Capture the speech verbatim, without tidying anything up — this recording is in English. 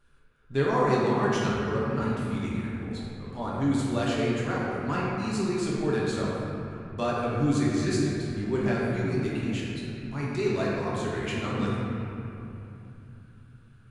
There are a large number of night-feeding animals, upon whose flesh a traveler might easily support himself, but of whose existence he would have few indications by daylight observation only.